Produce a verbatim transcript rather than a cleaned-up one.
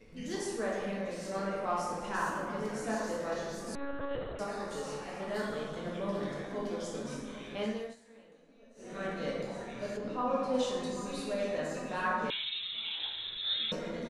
This red herring is run across the path and is accepted by the suffragists evidently in a moment of hopelessness, and their strength behind it, but the politicians who persuade them to back it